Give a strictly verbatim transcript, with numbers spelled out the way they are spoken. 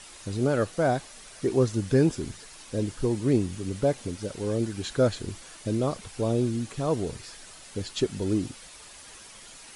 As a matter of fact, it was the Densons and the Pilgrims and the Beckmans that were under discussion, and not the Flying U cowboys, as Chip believed.